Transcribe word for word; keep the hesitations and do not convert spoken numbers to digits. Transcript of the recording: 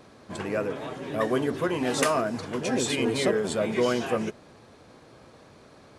to the other. Now, when you're putting this on, what you're seeing here is I'm going from the